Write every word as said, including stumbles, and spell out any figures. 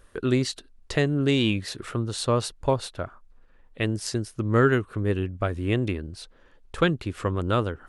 at least ten leagues from the Sauce Posta, and since the murder committed by the Indians, twenty from another.